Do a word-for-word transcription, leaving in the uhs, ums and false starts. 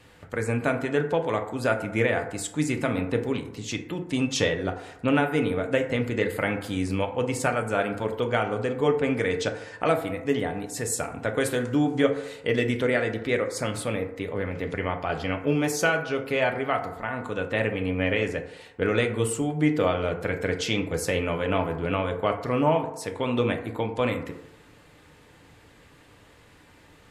Rappresentanti del popolo accusati di reati squisitamente politici, tutti in cella. Non avveniva dai tempi del franchismo o di Salazar in Portogallo, del golpe in Grecia alla fine degli anni sessanta. Questo è il dubbio e l'editoriale di Piero Sansonetti, ovviamente in prima pagina. Un messaggio che è arrivato franco da Termini Imerese, ve lo leggo subito al tre tre cinque sei nove nove due nove quattro nove. Secondo me i componenti